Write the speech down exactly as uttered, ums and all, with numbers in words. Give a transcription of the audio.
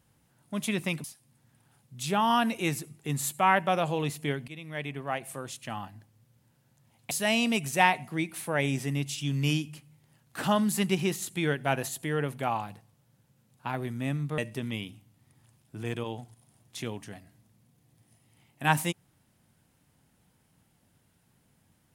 I want you to think, John is inspired by the Holy Spirit, getting ready to write First John. Same exact Greek phrase, and it's unique, comes into his spirit by the Spirit of God. I remember said to me, little children. And I think